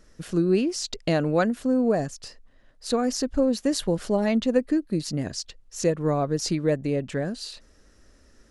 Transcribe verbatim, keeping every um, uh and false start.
flew east and one flew west. So I suppose this will fly into the cuckoo's nest," said Rob as he read the address.